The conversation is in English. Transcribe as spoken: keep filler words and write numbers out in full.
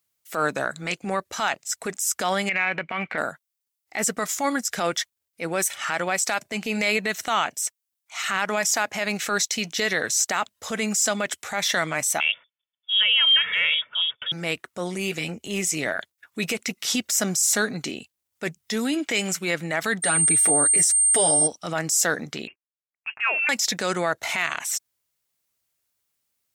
further, make more putts, quit sculling it out of the bunker. As a performance coach, it was, how do I stop thinking negative thoughts? How do I stop having first tee jitters? Stop putting so much pressure on myself. Make believing easier. We get to keep some certainty, but doing things we have never done before is full of uncertainty. It likes to go to our past.